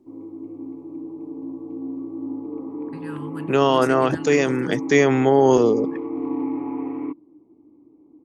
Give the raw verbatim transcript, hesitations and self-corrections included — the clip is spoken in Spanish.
Pero bueno, no No, sé qué no, estoy tanto. en, estoy en mood.